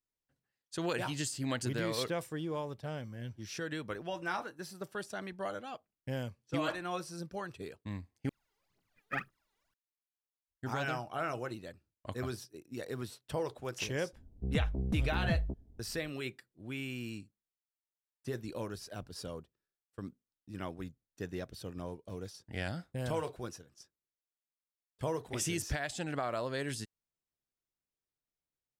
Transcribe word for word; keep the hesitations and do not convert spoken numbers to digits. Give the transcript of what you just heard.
So what? Yeah. He just he went to we the do stuff for you all the time, man. You sure do, buddy. Well, now that this is the first time he brought it up, yeah. So he I went, didn't know this is important to you. Mm. He, your brother? I don't know. I don't know what he did. Okay. It was yeah. It was total coincidence. Chip. Yeah, he got it the same week we did the Otis episode. From you know we did the episode on Otis. Yeah. yeah. Total coincidence. Total coincidence. Is he as passionate about elevators?